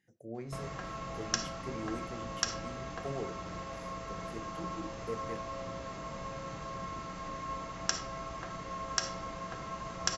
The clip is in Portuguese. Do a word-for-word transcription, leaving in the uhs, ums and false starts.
coisa que a gente criou e que a gente vive por, né? Porque tudo é per